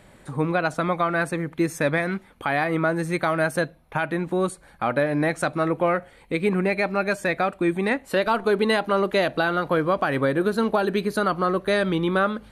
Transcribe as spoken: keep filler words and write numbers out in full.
Home guard আছামৰ কাৰণে আছে ফিফটি ছেভেন, ফায়াৰ ইমাৰ্জেঞ্চি কাৰণে আছে থাৰ্টিন পোষ্ট। আৰু নেক্সট আপোনালোকৰ এইখিনি ধুনীয়াকৈ আপোনালোকে চেক আউট কৰি পিনে চেক আউট কৰি পিনে আপোনালোকে এপ্লাই অনলাইন কৰিব পাৰিব। এডুকেশ্যন কোৱালিফিকেশ্যন আপোনালোকে মিনিমাম